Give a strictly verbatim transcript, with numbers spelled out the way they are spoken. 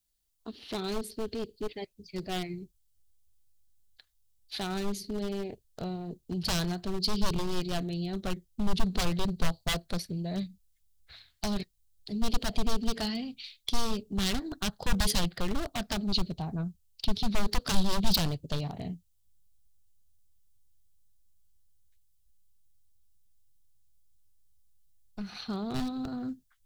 अब फ्रांस में भी इतनी सारी जगह है। फ्रांस में अ, जाना तो मुझे हिली एरिया में ही है, बट मुझे बर्लिन बहुत पसंद है। और मेरे पतिदेव ने कहा है कि मैडम आप खुद डिसाइड कर लो और तब मुझे बताना, क्योंकि वो तो कहीं भी जाने को तैयार है। हाँ,